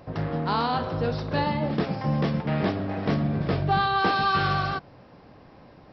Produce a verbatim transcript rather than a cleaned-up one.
After spät